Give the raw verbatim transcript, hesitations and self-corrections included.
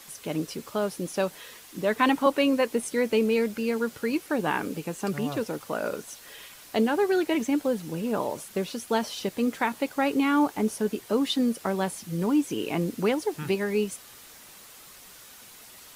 it's getting too close. And so they're kind of hoping that this year they may be a reprieve for them because some oh. beaches are closed. Another really good example is Wales. There's just less shipping traffic right now, and so the oceans are less noisy, and whales are hmm. very